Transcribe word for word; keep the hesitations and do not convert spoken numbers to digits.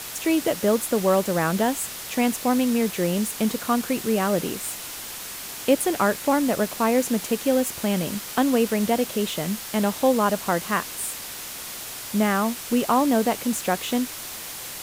Street that builds the world around us, transforming mere dreams into concrete realities. It's an art form that requires meticulous planning, unwavering dedication, and a whole lot of hard hats. Now, we all know that construction